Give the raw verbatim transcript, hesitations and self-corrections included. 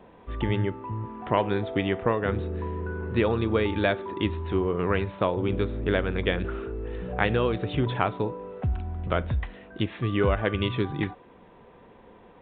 it's giving you problems with your programs, the only way left is to reinstall Windows eleven again. I know it's a huge hassle, but if you are having issues, it's